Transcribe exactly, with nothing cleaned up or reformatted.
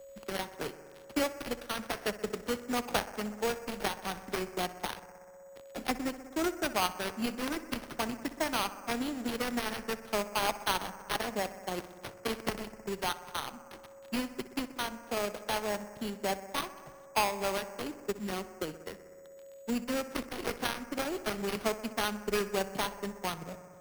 directly. Feel free to contact us with additional questions or feedback on today's webcast. And as an exclusive offer, you do receive twenty percent off any Leader Manager Profile product at our website, three thirty-three dot com. Use the coupon code L M P webcast, all lowercase with no spaces. We do appreciate your time today, and we hope you found today's webcast informative.